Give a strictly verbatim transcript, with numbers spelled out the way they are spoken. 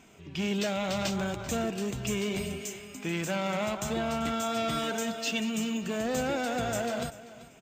गिला न करके तेरा प्यार छिन गया।